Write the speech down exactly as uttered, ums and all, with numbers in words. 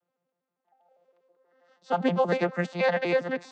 Some people think of Christianity as an